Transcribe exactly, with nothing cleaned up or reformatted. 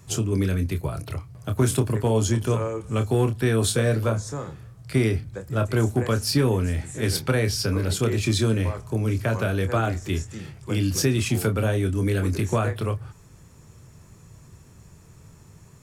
su duemilaventiquattro. A questo proposito, la Corte osserva che la preoccupazione espressa nella sua decisione comunicata alle parti il sedici febbraio duemilaventiquattro